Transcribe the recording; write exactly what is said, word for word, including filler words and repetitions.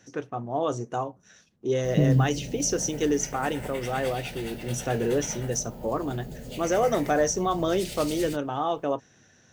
super famosa e tal. E é, é mais difícil, assim, que eles parem pra usar, eu acho, o Instagram, assim, dessa forma, né? Mas ela não, parece uma mãe de família normal, que ela